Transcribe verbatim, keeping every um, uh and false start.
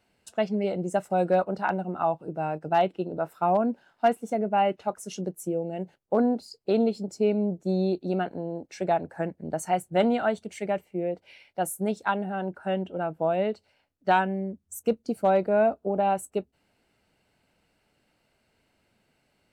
sprechen wir in dieser Folge unter anderem auch über Gewalt gegenüber Frauen, häuslicher Gewalt, toxische Beziehungen und ähnlichen Themen, die jemanden triggern könnten. Das heißt, wenn ihr euch getriggert fühlt, das nicht anhören könnt oder wollt, dann skippt die Folge oder skippt